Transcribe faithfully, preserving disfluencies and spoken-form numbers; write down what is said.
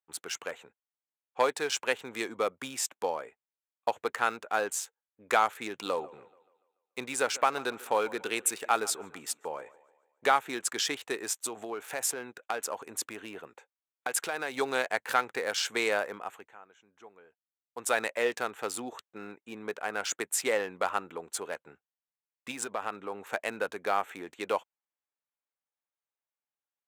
uns besprechen. Heute sprechen wir über Beast Boy, auch bekannt als Garfield Logan. In dieser spannenden Folge dreht sich alles um Beast Boy. Garfields Geschichte ist sowohl fesselnd als auch inspirierend. Als kleiner Junge erkrankte er schwer im afrikanischen Dschungel und seine Eltern versuchten, ihn mit einer speziellen Behandlung zu retten. Diese Behandlung veränderte Garfield jedoch